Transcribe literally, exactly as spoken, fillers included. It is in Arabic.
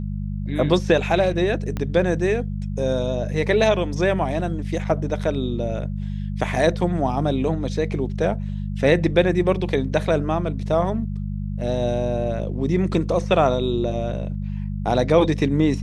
بص، هي الحلقه ديت الدبانه ديت آه هي كان لها رمزيه معينه، ان في حد دخل آه في حياتهم وعمل لهم مشاكل وبتاع. فهي الدبانه دي برضو كانت داخله المعمل بتاعهم. آه ودي ممكن تاثر على ال- على جوده الميز